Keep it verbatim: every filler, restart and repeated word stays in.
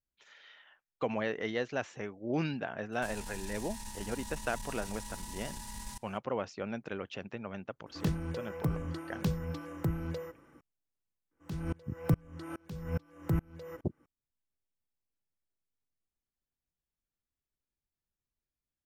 Como e- ella es la segunda, es la, el relevo, ella ahorita está por las nubes también, con una aprobación entre el ochenta y noventa por ciento en el pueblo mexicano.